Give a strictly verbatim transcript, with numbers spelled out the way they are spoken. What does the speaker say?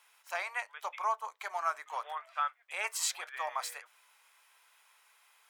θα είναι το πρώτο και μοναδικό του. Έτσι σκεπτόμαστε